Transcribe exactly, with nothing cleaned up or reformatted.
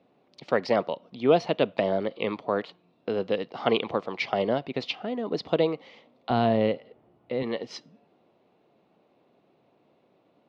For example, the U S had to ban import the, the honey import from China because China was putting uh, in